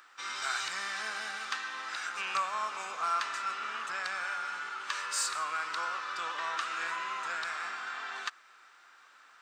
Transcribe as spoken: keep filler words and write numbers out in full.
나는 너무 아픈데 성한 곳도 없는데